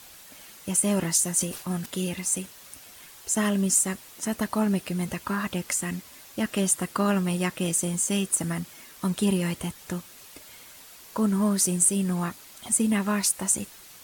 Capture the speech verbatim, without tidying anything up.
ja seurassasi on Kirsi. Psalmissa sata kolmekymmentäkahdeksan, jakeesta kolme jakeeseen seitsemän on kirjoitettu: kun huusin sinua, sinä vastasit.